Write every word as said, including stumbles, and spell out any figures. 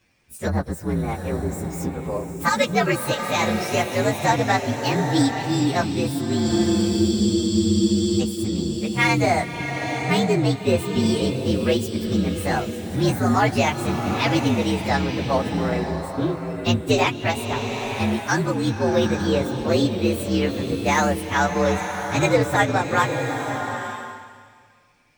Still help us win that elusive Super Bowl. Topic number six, Adam Schefter. Let's talk about the M V P of this league. Next to me, they're kind of trying to make this be a, a race between themselves. To me, it's Lamar Jackson and everything that he's done with the Baltimore Ravens. Mm-hmm. And Dak Prescott and the unbelievable way that he has played this year for the Dallas Cowboys. And then there was talk about Brock